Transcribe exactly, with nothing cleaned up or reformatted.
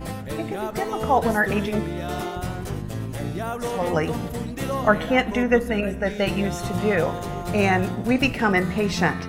It can be difficult when our aging slowly or can't do the things that they used to do, and we become impatient.